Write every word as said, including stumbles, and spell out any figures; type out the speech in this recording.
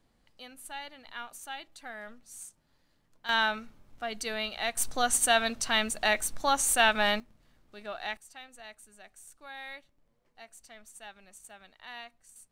inside and outside terms um, by doing x plus seven times x plus seven. We go x times x is x squared, x times seven is seven x,